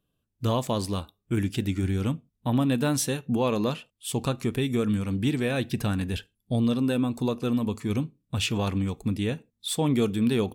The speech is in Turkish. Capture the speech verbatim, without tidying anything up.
Daha fazla ölü kedi görüyorum ama nedense bu aralar sokak köpeği görmüyorum. Bir veya iki tanedir. Onların da hemen kulaklarına bakıyorum aşı var mı yok mu diye. Son gördüğümde yok.